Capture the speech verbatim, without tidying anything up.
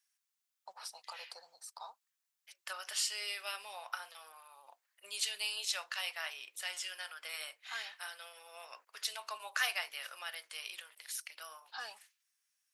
お子さん行かれてるんですか？えっと、私はもうあのにじゅうねん以上海外在住なので、はい、あのうちの子も海外で生まれているんですけど、はい、